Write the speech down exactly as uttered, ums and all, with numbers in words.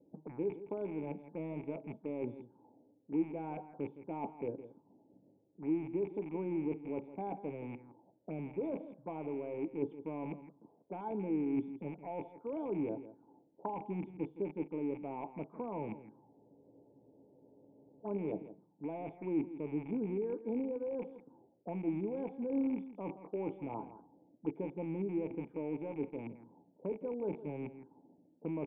this president stands up and says, we got to stop this. We disagree with what's happening. And this, by the way, is from Sky News in Australia, talking specifically about Macron. twentieth, last week. So did you hear any of this on the U S news? Of course not, because the media controls everything. Take a listen to